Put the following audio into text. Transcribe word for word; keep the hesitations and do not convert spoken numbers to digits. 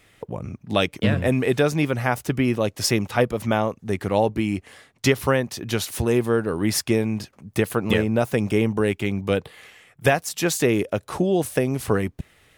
one. Like, yeah. and it doesn't even have to be like the same type of mount. They could all be different, just flavored or reskinned differently. Yeah. Nothing game breaking, but that's just a, a cool thing for a